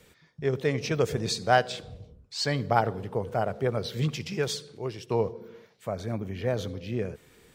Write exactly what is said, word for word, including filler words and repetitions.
Eu tenho tido a felicidade, sem embargo de contar apenas vinte dias, hoje estou fazendo o vigésimo dia